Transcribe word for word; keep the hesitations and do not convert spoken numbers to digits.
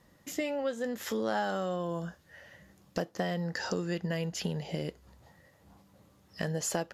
Everything was in flow, but then COVID nineteen hit, and the separation